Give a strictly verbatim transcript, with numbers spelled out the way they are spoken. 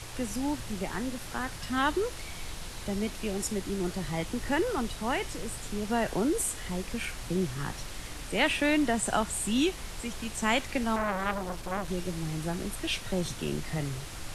gesucht, die wir angefragt haben, damit wir uns mit ihm unterhalten können. Und heute ist hier bei uns Heike Springhardt. Sehr schön, dass auch Sie sich die Zeit genommen haben, bevor wir gemeinsam ins Gespräch gehen können.